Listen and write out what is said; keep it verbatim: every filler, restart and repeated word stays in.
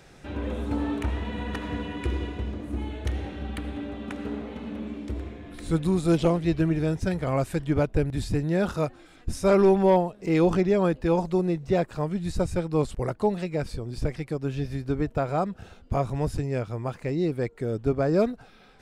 Ce douze janvier deux mille vingt-cinq, alors la fête du baptême du Seigneur, Salomon et Aurélien ont été ordonnés diacres en vue du sacerdoce pour la congrégation du Sacré-Cœur de Jésus de Bétharram par Monseigneur Marc Caillé, évêque de Bayonne.